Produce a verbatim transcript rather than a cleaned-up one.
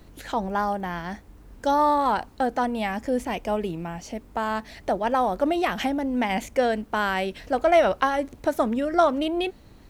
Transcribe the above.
ของเรานะก็เออตอนเนี้ยคือสายเกาหลีมาใช่ปะแต่ว่าเราอ่ะก็ไม่อยากให้มันแมสเกินไปเราก็เลยแบบอ่ะผสมยุโรปนิด